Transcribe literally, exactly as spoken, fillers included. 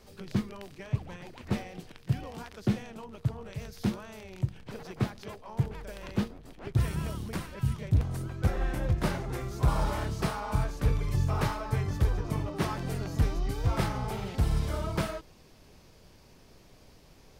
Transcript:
cause you don't gangbang. And you don't have to stand on the corner and slang, cause you got your own thing. You can't help me if you can't help me. Star and side, slippity slide, I made the switches on the block in the sixty-five.